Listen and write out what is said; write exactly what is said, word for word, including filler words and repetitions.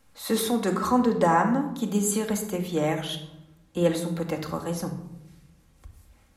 Ce sont de grandes dames qui désirent rester vierges, et elles ont peut-être raison.